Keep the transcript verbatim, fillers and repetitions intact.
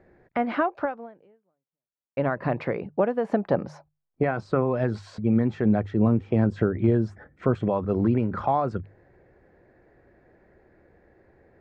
And how prevalent is lung cancer in our country? What are the symptoms? Yeah, so as you mentioned, actually lung cancer is, first of all, the leading cause of